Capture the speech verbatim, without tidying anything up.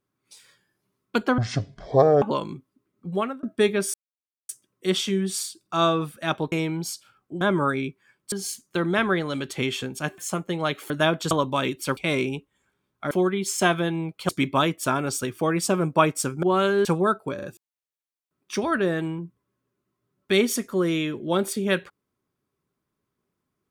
But the problem, one of the biggest issues of Apple games memory is their memory limitations. I think something like without just kilobytes or K are forty-seven bytes, honestly, forty-seven bytes of was to work with. Jordan, basically, once he had